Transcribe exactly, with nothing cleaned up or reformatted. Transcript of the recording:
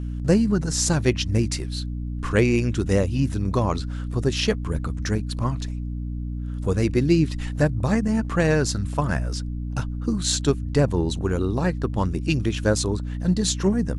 They were the savage natives, praying to their heathen gods for the shipwreck of Drake's party. For they believed that by their prayers and fires, a host of devils would alight upon the English vessels and destroy them.